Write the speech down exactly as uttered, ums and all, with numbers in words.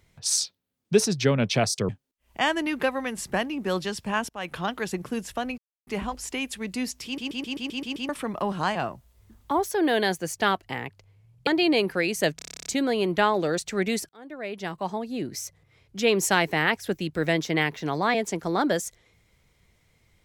This is Jonah Chester. And the new government spending bill just passed by Congress includes funding to help states reduce teen from Ohio. Also known as the STOP Act, funding increase of two million dollars to reduce underage alcohol use. James Syfax with the Prevention Action Alliance in Columbus